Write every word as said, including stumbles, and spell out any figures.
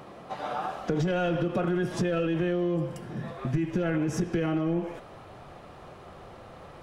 Takže do Pardubic přijel Liviu Dieter Nesipianou.